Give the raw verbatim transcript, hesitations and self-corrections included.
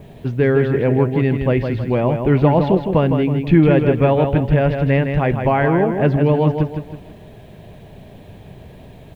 There's uh, working in place as well. There's also funding to uh, develop and test an antiviral as well as